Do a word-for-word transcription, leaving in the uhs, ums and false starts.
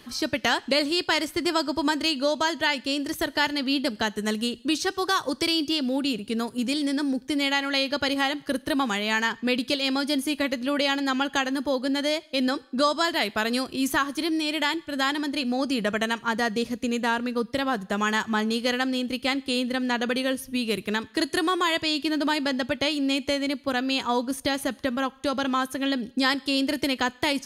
ആവശ്യപ്പെട്ട് ഡൽഹി പരിസ്ഥിതി വകുപ്പ് മന്ത്രി ഗോപാൽ റായ് കേന്ദ്ര സർക്കാരിന് വീണ്ടും കത്ത് നൽകി. വിഷപ്പുക ഉത്തരേന്ത്യയെ മൂടിയിരിക്കുന്നു. ഇതിൽ നിന്നും മുക്തി നേടാനുള്ള ഏക പരിഹാരം കൃത്രിമ മഴയാണ്. മെഡിക്കൽ എമർജൻസി ഘട്ടത്തിലൂടെയാണ് നമ്മൾ കടന്നു പോകുന്നത് എന്നും ഗോപാൽ റായ് പറഞ്ഞു. ഈ സാഹചര്യം നേരിടാൻ പ്രധാനമന്ത്രി മോദി ഇടപെടണം. അത് അദ്ദേഹത്തിന്റെ ധാർമ്മിക ഉത്തരവാദിത്തമാണ്. മലിനീകരണം നിയന്ത്രിക്കാൻ കേന്ദ്രം നടപടികൾ സ്വീകരിക്കണം. കൃത്രിമ മഴ പെയ്യ്ക്കുന്നതുമായി ബന്ധപ്പെട്ട് ഇന്നത്തേതിന് പുറമെ ഓഗസ്റ്റ്, സെപ്റ്റംബർ, ഒക്ടോബർ മാസങ്ങളിലും ഞാൻ കേന്ദ്രത്തിന് കത്തയച്ചു